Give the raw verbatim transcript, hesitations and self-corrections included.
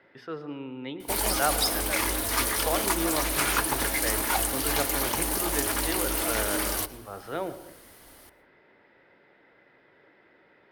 Pessoas nem concordavam, né, cara. E só em mil novecentos e setenta e sete, quando o Japão recrudesceu essa invasão,